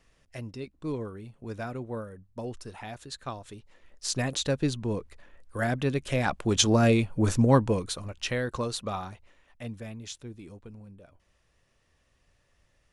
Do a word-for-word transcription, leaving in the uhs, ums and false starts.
And Dick Brewery, without a word, bolted half his coffee, snatched up his book, grabbed at a cap which lay, with more books, on a chair close by, and vanished through the open window.